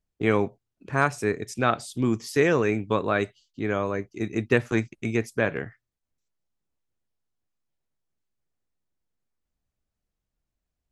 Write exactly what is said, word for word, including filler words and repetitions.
you know, past it, it's not smooth sailing, but like, you know, like it, it definitely it gets better.